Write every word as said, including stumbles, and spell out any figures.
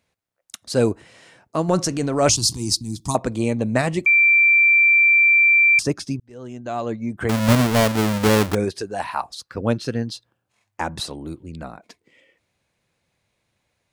So um, once again, the Russian space news propaganda magic. sixty billion dollars Ukraine money laundering bill goes to the House. Coincidence? Absolutely not.